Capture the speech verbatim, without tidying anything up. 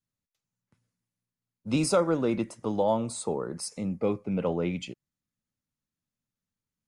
These are related to the long swords in both the Middle Ages.